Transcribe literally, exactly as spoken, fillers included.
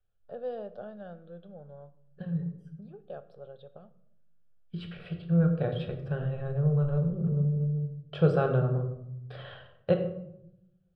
Evet, aynen duydum onu. Evet. Niye öyle yaptılar acaba? Hiçbir fikrim yok gerçekten yani. Umarım hmm, çözerler ama. E,